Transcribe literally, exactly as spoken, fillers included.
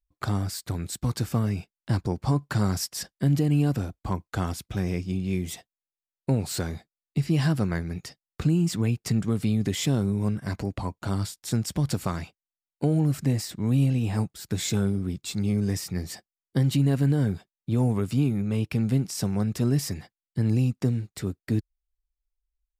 Cast on Spotify, Apple Podcasts, and any other podcast player you use. Also, if you have a moment, please rate and review the show on Apple Podcasts and Spotify. All of this really helps the show reach new listeners, and you never know, your review may convince someone to listen and lead them to a good